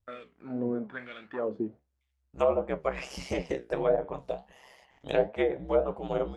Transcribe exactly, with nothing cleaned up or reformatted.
no entra en garantía, ¿o sí? No, lo que pasa es que te voy a contar. Mira que, bueno, como yo